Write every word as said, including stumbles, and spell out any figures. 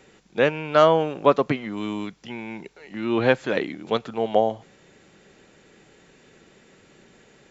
Then now, what topic you think you have like want to know more?